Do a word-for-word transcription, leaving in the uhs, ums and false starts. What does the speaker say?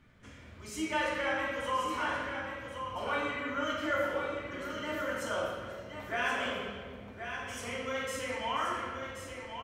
We see guys grab ankles all the time. I want you to be really careful. There's the difference of grabbing same leg, same arm,